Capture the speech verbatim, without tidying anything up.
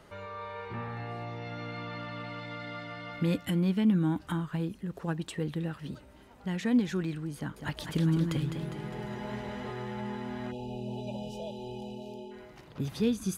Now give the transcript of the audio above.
Mais un événement enraye le cours habituel de leur vie. La jeune et jolie Louisa a quitté le Monteil. Les vieilles histoires